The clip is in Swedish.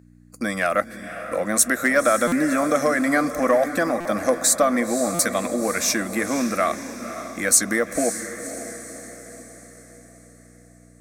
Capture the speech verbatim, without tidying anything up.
Dagens besked är den nionde höjningen på raken och den högsta nivån sedan år tjugohundra. E C B på